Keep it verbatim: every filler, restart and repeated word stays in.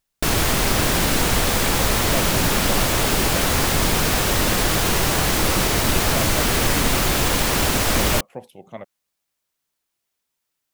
profitable kind of